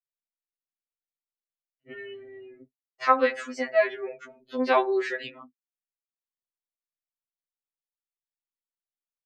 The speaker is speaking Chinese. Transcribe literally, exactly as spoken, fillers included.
嗯，它会出现在这种宗宗教故事里吗？